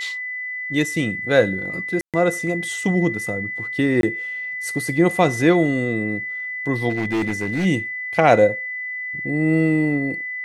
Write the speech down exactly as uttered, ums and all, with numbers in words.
E assim, velho, é uma trilha sonora assim absurda, sabe? Porque eles conseguiram fazer um pro jogo deles ali, cara, um